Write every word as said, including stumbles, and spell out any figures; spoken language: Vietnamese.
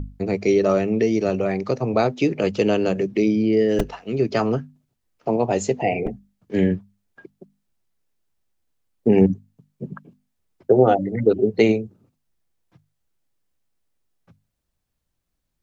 Thời kỳ đầu anh đi là đoàn có thông báo trước rồi, cho nên là được đi ờ, thẳng vô trong á, không có phải xếp hàng á. Ừ. Ừ. Đúng rồi, nó được ưu tiên.